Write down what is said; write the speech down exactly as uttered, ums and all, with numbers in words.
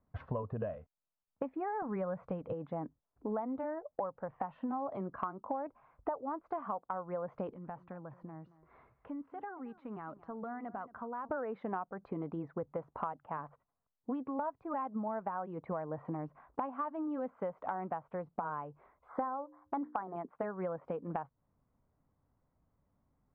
flow today. If you're a real estate agent, lender, or professional in Concord that wants to help our real estate investor listeners, consider reaching out to learn about collaboration opportunities with this podcast. We'd love to add more value to our listeners by having you assist our investors buy, sell, and finance their real estate investments.